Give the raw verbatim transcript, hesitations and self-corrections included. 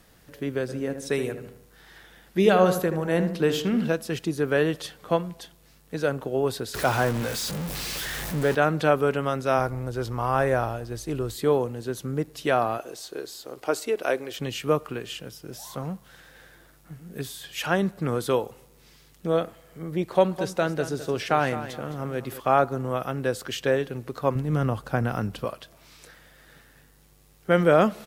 wie wir sie jetzt sehen. Wie aus dem Unendlichen letztlich diese Welt kommt, ist ein großes Geheimnis. Im Vedanta würde man sagen, es ist Maya, es ist Illusion, es ist Mithya, es ist, passiert eigentlich nicht wirklich, es ist so, es scheint nur so. Nur, wie kommt, kommt es dann, dass es, dann, dass es so es scheint? scheint? Ja, haben wir die Frage nur anders gestellt und bekommen immer noch keine Antwort. Wenn wir